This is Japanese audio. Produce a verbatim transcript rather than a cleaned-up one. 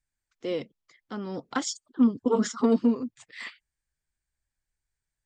で、あの、明日も、こう、そう